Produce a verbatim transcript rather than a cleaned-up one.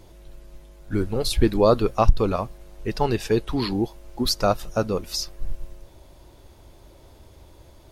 Le nom suédois de Hartola est en effet toujours Gustaf Adolphs.